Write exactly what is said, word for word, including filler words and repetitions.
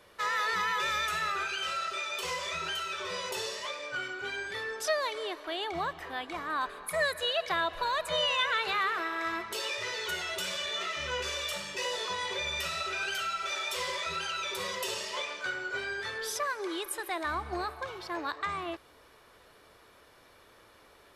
这一回我可要自己找婆家呀！上一次在劳模会上，我爱。